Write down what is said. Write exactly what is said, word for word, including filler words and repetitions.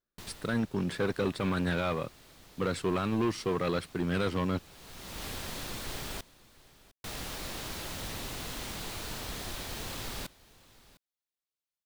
Estrany concert que els amanyegava, bressolant-los sobre les primeres ones.